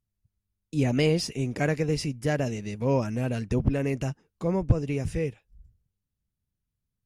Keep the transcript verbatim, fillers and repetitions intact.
I a més, encara que desitjara de debò anar al teu planeta, com ho podria fer?